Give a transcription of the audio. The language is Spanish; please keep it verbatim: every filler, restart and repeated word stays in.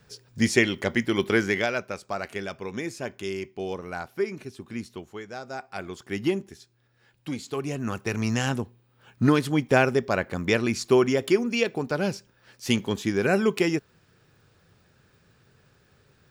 Dice el capítulo tres de Gálatas, para que la promesa que por la fe en Jesucristo fue dada a los creyentes. Tu historia no ha terminado. No es muy tarde para cambiar la historia que un día contarás, sin considerar lo que hayas